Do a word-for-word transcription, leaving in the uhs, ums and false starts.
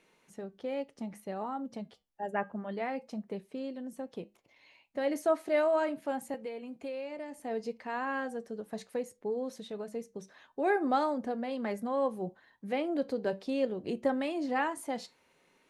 não sei o quê, que tinha que ser homem, tinha que casar com mulher, que tinha que ter filho, não sei o quê. Então ele sofreu a infância dele inteira, saiu de casa, tudo, acho que foi expulso, chegou a ser expulso. O irmão também, mais novo, vendo tudo aquilo e também já se achando